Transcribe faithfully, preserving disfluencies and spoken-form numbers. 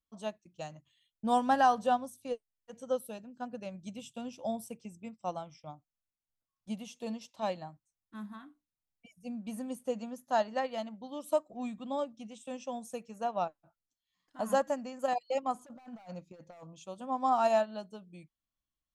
alacaktık yani. Normal alacağımız fiyatı da söyledim. Kanka dedim gidiş dönüş on sekiz bin falan şu an. Gidiş dönüş Tayland. Aha. Bizim bizim istediğimiz tarihler yani bulursak uyguna gidiş dönüş on sekize var. Ha, Tamam. zaten Deniz ayarlayamazsa ben de aynı fiyata almış olacağım ama ayarladı büyük